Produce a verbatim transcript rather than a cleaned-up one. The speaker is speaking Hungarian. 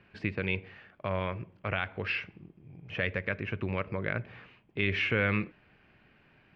pusztítani a, a rákos sejteket és a tumort magát. És